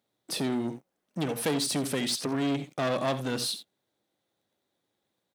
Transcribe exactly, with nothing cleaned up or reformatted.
to, you know, phase two, phase three uh, of this